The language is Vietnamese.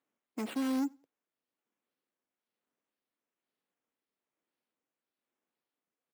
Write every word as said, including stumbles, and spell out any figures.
Là sao?